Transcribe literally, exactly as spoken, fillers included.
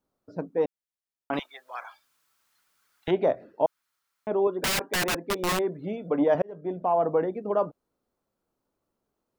सकते हैं पानी के द्वारा, ठीक है। और रोजगार कैरियर के लिए भी बढ़िया है, जब बिल पावर बढ़ेगी थोड़ा